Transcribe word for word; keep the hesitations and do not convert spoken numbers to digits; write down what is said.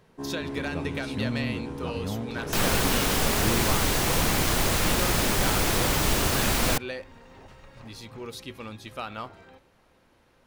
C'è il grande cambiamento su una scala. Di sicuro schifo non ci fa, no?